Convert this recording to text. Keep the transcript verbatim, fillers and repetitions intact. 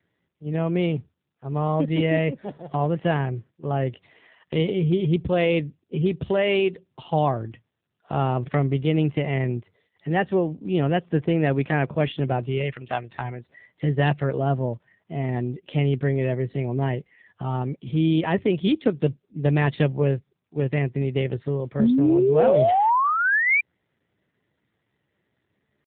You know me. I'm all D A all the time. Like he he played he played hard uh, from beginning to end, and that's what you know. That's the thing that we kind of question about D A from time to time is his effort level and can he bring it every single night. Um, he I think he took the the matchup with with Anthony Davis a little personal as well.